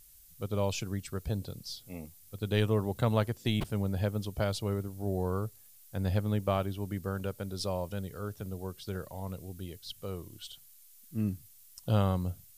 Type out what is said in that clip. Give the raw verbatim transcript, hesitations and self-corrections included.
but that all should reach repentance. Mm. But the day of the Lord will come like a thief, and when the heavens will pass away with a roar, and the heavenly bodies will be burned up and dissolved, and the earth and the works that are on it will be exposed. Mm. Um,